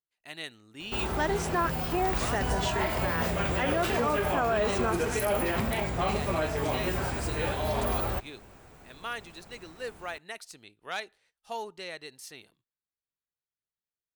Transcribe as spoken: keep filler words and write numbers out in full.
and then leave. Let us not hear, said the shrewd rat. I know the old fellow is not the same. You. And mind you, this nigga lived right next to me, right? Whole day I didn't see him.